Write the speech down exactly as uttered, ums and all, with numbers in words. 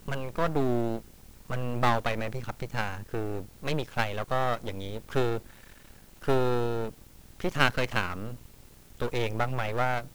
มันก็ดูมันเบาไปไหมพี่ครับพิธาคือไม่มีใครแล้วก็อย่างนี้คือคือพิธาเคยถามตัวเองบ้างไหมว่า